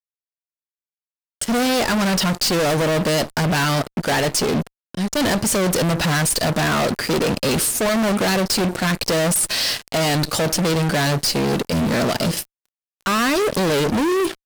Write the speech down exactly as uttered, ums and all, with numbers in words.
Today, I want to talk to you a little bit about gratitude. I've done episodes in the past about creating a formal gratitude practice and cultivating gratitude in your life. I lately